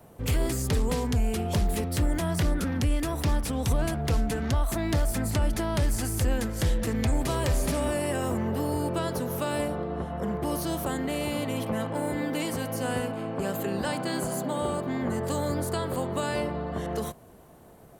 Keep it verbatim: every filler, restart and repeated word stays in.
Küsst du mich und wir tun, als könnten wir nochmal zurück. Und wir machen es uns leichter, als es ist. Denn Uber ist teuer und U-Bahn zu weit. Und Busse fahren eh nicht mehr um diese Zeit. Ja, vielleicht ist es morgen mit uns dann vorbei. Doch